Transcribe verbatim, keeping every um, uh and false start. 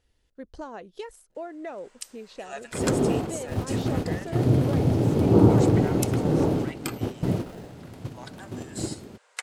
Reply yes or no, he shouted. Then I shall reserve the right to stay.